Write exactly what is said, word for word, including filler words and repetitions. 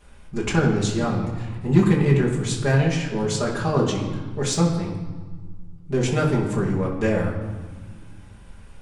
The term is young, and you can enter for Spanish or psychology or something. There's nothing for you up there.